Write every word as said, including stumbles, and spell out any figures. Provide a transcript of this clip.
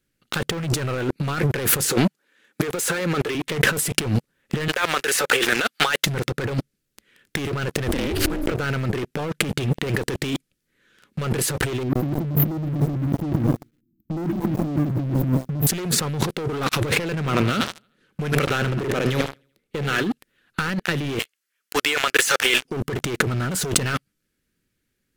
Attorney general mark ഡ്രൈഫസും വ്യവസായ മന്ത്രി Ed ഹസിക്കും രണ്ടാം മന്ത്രിസഭയിൽ നിന്ന് മാറ്റി നിർത്തപ്പെടും. തീരുമാനത്തിനെതിരെ മുൻ പ്രധാനമന്ത്രി പോൾ കീറ്റിംഗ് രംഗത്തെത്തി. മന്ത്രിസഭയിലെ മുസ്ലിം സമൂഹത്തോടുള്ള അവഹേളനമാണെന്ന് മുൻ പ്രധാനമന്ത്രി പറഞ്ഞു. എന്നാൽ ആൻ അലിയെ പുതിയ മന്ത്രിസഭയിൽ ഉൾപ്പെടുത്തിയേക്കുമെന്നാണ് സൂചന.